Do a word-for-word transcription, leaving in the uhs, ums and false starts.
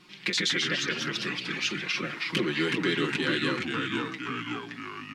Que se seguirá siendo este los suyos. Lo que yo espero es que haya